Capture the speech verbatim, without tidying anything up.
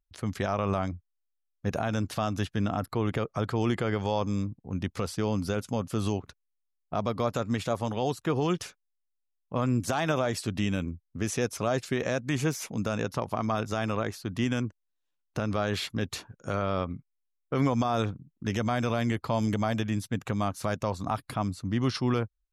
fünf Jahre lang. Mit einundzwanzig bin ich Alkoholiker, Alkoholiker geworden und Depression, Selbstmord versucht. Aber Gott hat mich davon rausgeholt und sein Reich zu dienen. Bis jetzt reicht für Erdliches und dann jetzt auf einmal sein Reich zu dienen. Dann war ich mit äh, irgendwann mal in die Gemeinde reingekommen, Gemeindedienst mitgemacht. zweitausendachtt kam ich zur Bibelschule.